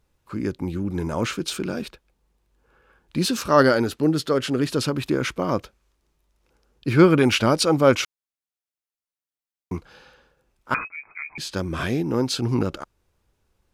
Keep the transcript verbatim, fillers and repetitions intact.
Kuirten Juden in Auschwitz vielleicht? Diese Frage eines bundesdeutschen Richters habe ich dir erspart. Ich höre den Staatsanwalt achtundzwanzigster Mai neunzehnhundertacht.